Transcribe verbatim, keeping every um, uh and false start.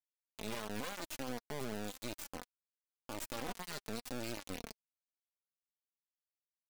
Я мало чего помню с детства. А второе — это неизменно.